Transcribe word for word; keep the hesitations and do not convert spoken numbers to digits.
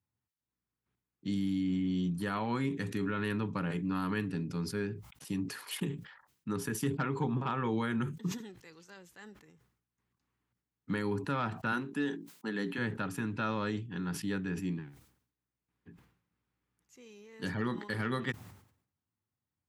Y ya hoy estoy planeando para ir nuevamente, entonces siento que no sé si es algo malo o bueno. ¿Te gusta bastante? Me gusta bastante el hecho de estar sentado ahí en las sillas de cine. Sí, es Es algo, es como... algo que